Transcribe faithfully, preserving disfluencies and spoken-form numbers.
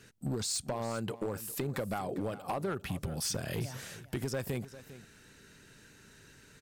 respond or think about what other people say, because I think